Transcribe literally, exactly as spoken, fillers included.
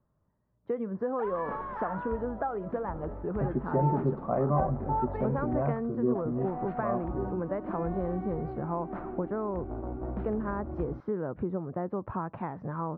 就你们最后有想出就是到底这两个词汇的差别是什么？我上次跟就是我我我伴侣我们在讨论这件事情的时候，我就跟他解释了，譬如说我们在做 podcast， 然后